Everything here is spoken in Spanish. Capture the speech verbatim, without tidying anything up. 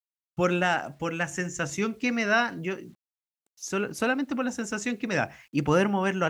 por la, por la sensación que me da, yo, sol- solamente por la sensación que me da, y poder moverlo